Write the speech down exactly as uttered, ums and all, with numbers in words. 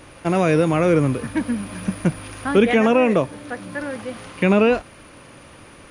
കനവായത് മഴ വരുന്നുണ്ട്. ഒരു കിണറുണ്ടോ? കിണറ്